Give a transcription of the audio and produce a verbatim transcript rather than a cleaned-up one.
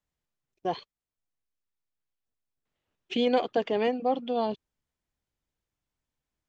صح. في نقطة كمان برضو.